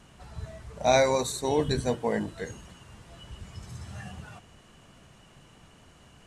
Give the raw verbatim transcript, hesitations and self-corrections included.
I was so dissapointed.